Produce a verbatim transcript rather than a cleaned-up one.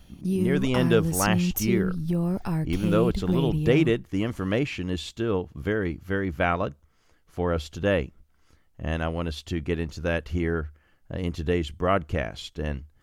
You near the end of last year. Even though it's a little radio. dated, the information is still very, very valid for us today. And I want us to get into that here uh, in today's broadcast. And